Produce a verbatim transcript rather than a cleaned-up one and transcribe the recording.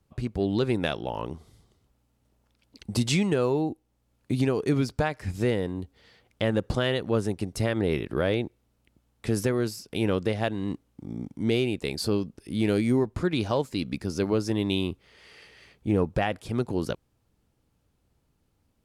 people living that long. Did you know, you know, it was back then and the planet wasn't contaminated, right? Because there was, you know, they hadn't made anything. So, you know, you were pretty healthy because there wasn't any, you know, bad chemicals that